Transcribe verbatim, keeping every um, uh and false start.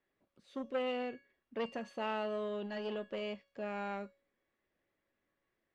súper rechazado, nadie lo pesca.